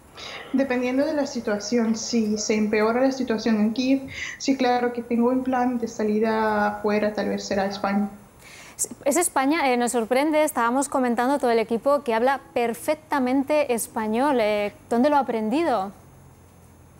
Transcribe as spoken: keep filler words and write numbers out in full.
Dependiendo de la situación, si se empeora la situación en Kiev, sí, claro que tengo un plan de salida afuera, tal vez será España. Es España, eh, nos sorprende, estábamos comentando todo el equipo que habla perfectamente español. Eh, ¿Dónde lo ha aprendido?